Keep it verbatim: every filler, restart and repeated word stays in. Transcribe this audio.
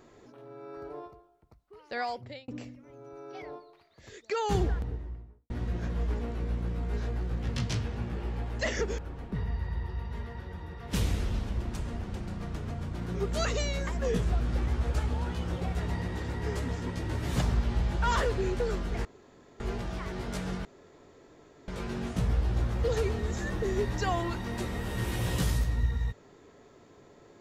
They're all pink. Go! Please! Please, don't!